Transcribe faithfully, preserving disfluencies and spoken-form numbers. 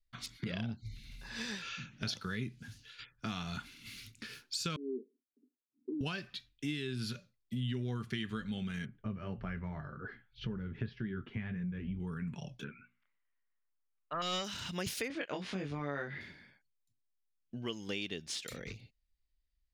Yeah. That's great. Uh, so what is your favorite moment of L five R sort of history or canon that you were involved in? Uh, my favorite L five R related story